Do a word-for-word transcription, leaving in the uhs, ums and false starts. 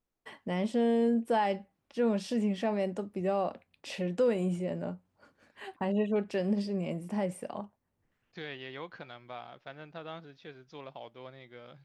男生在这种事情上面都比较迟钝一些呢，还是说真的是年纪太小？对，也有可能吧。反正他当时确实做了好多那个